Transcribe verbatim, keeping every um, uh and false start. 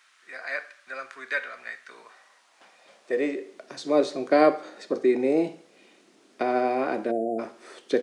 Ya, ayat dalam fluida dalamnya itu. Jadi semua harus lengkap seperti ini. Uh, ada